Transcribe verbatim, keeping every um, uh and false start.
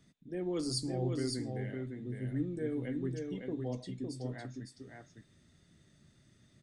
There was a small was building, a small there, building with there, a window at which people bought tickets to Africa.